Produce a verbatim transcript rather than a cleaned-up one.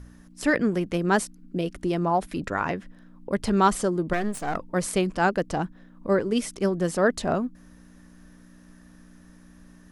Certainly they must make the Amalfi Drive, or Tommaso Lubrenza, or Saint Agata, or at least Il Deserto.